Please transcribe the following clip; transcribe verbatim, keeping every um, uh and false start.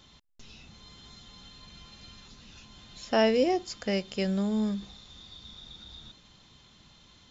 советское кино